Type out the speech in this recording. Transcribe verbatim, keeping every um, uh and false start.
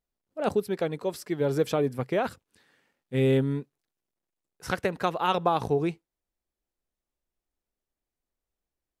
אולי חוץ מקניקובסקי, ועל זה אפשר להתווכח. שחקת עם קו ארבע אחורי,